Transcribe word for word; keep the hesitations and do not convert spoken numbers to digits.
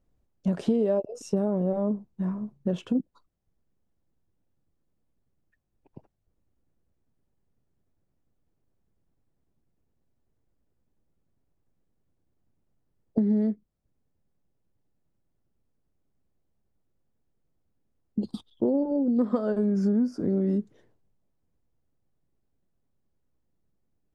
Ja, okay, ja, das, ja, ja, ja, ja, stimmt. Mhm. So, nein, süß irgendwie.